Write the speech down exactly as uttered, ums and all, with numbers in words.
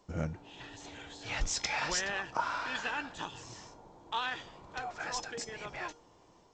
hören. Jetzt, Gerst. Ah. Du fährst uns nie mehr.